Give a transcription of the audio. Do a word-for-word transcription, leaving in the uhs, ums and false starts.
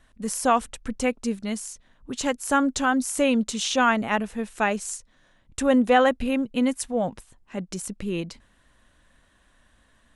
The soft protectiveness, which had sometimes seemed to shine out of her face, to envelop him in its warmth, had disappeared.